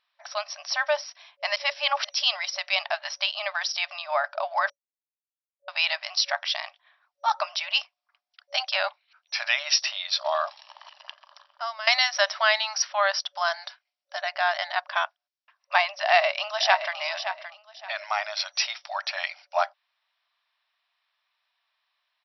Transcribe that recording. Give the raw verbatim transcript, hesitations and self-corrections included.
excellence in service, and the fifteen fifteen recipient of the State University of New York Award for Innovative Instruction. Welcome, Judy. Thank you. Today's teas are... Oh, mine is a Twinings Forest Blend that I got in Epcot. Mine's uh, English uh, Afternoon. English afternoon. And mine is a Tea Forte Black.